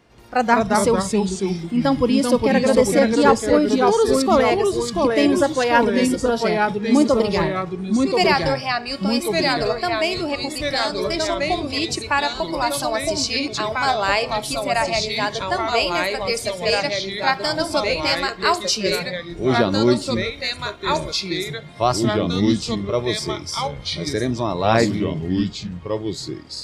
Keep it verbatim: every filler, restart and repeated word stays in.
para dar o seu auxílio. Então, por isso, então, eu quero isso, agradecer eu aqui ao apoio de todos os colegas que têm nos apoiado nesse projeto. Muito obrigado. Muito o vereador Reamilton, esse vereador também do Republicanos, deixou um convite para a população assistir a uma live que será realizada também nesta terça-feira, tratando sobre o tema autismo. Hoje à noite, faço um dia à noite para vocês. Nós teremos uma live à noite para vocês.